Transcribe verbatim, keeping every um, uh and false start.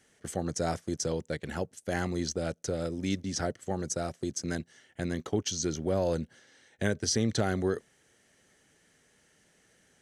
performance athletes out, that can help families that uh, lead these high performance athletes, and then and then coaches as well. And and at the same time, we're